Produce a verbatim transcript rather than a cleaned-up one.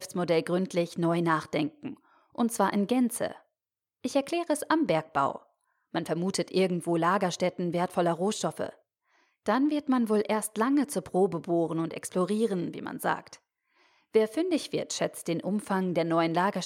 Geschäftsmodell gründlich neu nachdenken. Und zwar in Gänze. Ich erkläre es am Bergbau. Man vermutet irgendwo Lagerstätten wertvoller Rohstoffe. Dann wird man wohl erst lange zur Probe bohren und explorieren, wie man sagt. Wer fündig wird, schätzt den Umfang der neuen Lagerstätten